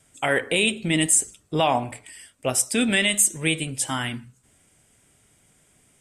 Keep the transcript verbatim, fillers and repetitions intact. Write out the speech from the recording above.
are eight minutes long, plus two minutes reading time.